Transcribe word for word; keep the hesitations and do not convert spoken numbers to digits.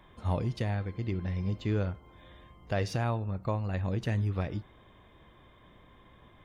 hỏi cha về cái điều này nghe chưa? Tại sao mà con lại hỏi cha như vậy?